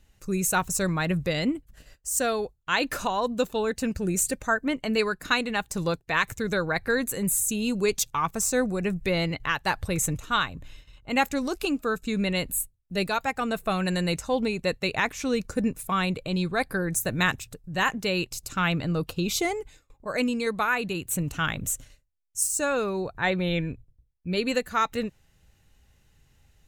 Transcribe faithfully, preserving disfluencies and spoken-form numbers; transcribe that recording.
police officer might have been. So I called the Fullerton Police Department, and they were kind enough to look back through their records and see which officer would have been at that place and time. And after looking for a few minutes, they got back on the phone, and then they told me that they actually couldn't find any records that matched that date, time, and location, or any nearby dates and times. So, I mean, maybe the cop didn't...